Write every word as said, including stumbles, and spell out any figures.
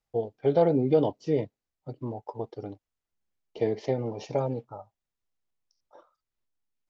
뭐 별다른 의견 없지? 하긴 뭐 그것들은 계획 세우는 거 싫어하니까.